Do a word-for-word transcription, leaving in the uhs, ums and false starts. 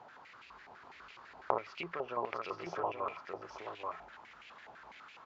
Прости, пожалуйста, за слова.